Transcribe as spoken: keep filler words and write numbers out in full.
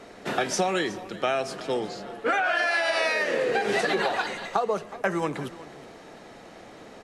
I'm sorry, the bars are closed. How about everyone comes...